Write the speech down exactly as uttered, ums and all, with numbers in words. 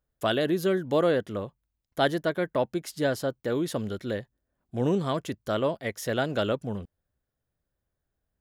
फाल्यां रिजल्ट बरो येतलो, ताचे ताका टॉपिक्स जे आसात तेवूय समजतले, म्हुणून हांव चिंत्तालों एक्सॅलांत घालप म्हुणून.